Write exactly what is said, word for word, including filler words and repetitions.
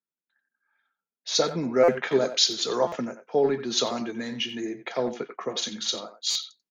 Sudden road collapses are often at poorly designed and engineered culvert crossing sites.